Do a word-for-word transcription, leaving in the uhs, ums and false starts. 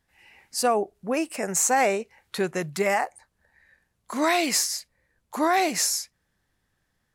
So we can say to the debt, grace, grace.